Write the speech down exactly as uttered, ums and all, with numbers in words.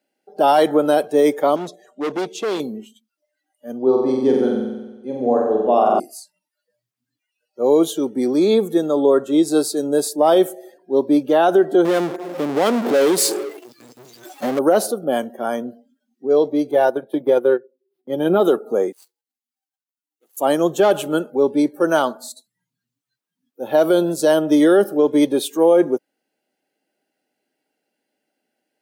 died when that day comes, will be changed and will be given immortal bodies. Those who believed in the Lord Jesus in this life will be gathered to him in one place, and the rest of mankind will be gathered together in another place. The final judgment will be pronounced. The heavens and the earth will be destroyed with